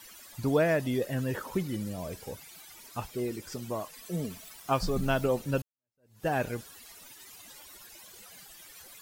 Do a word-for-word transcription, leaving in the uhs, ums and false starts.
då är det ju energin i A I K. Att det är liksom bara mm. alltså när de när de där